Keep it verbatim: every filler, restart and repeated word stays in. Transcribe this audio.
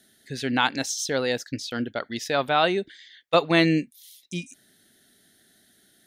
because they're not necessarily as concerned about resale value. But when e-